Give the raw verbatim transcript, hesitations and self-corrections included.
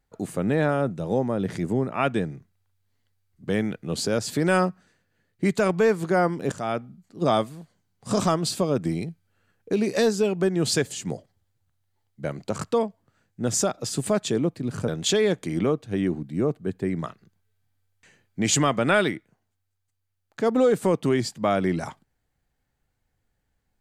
ופניה דרומה לכיוון עדן. בין נושא הספינה התערבב גם אחד רב, חכם ספרדי, אליעזר בן יוסף שמו. באמתחתו נשא אסופת שאלות הלכתיות לאנשי הקהילות היהודיות בתימן. נשמע בנאלי? קבלו איפה טוויסט בעלילה.